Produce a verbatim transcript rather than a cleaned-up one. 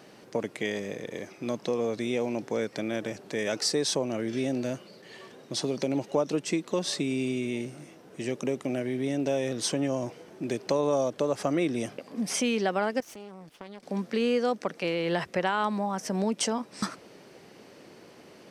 porque no todos los días uno puede tener este, acceso a una vivienda. Nosotros tenemos cuatro chicos y yo creo que una vivienda es el sueño de toda, toda familia. Sí, la verdad que sí, un sueño cumplido porque la esperábamos hace mucho.